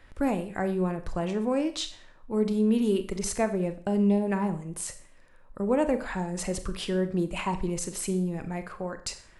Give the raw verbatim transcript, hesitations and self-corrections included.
Pray, are you on a pleasure voyage, or do you mediate the discovery of unknown islands? Or what other cause has procured me the happiness of seeing you at my court?